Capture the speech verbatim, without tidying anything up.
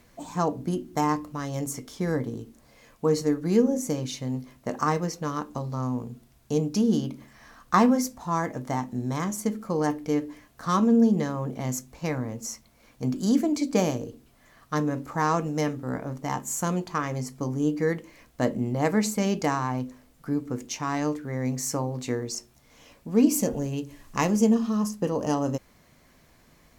help beat back my insecurity was the realization that I was not alone. Indeed, I was part of that massive collective commonly known as parents, and even today, I'm a proud member of that sometimes beleaguered but never say die group of child-rearing soldiers. Recently, I was in a hospital elevator